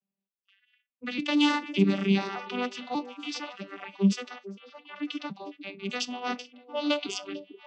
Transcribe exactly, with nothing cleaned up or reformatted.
Beritania Iberria antolatzeko izan berrikuntzeta. Egitako egitasmo bat moldatu zuen.